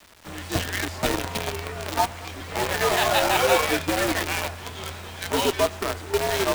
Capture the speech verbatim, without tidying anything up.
Where's the bus driver?